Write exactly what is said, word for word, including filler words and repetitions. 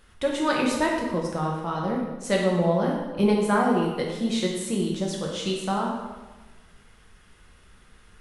"Don't you want your spectacles, godfather?" said Romola, in anxiety that he should see just what she saw.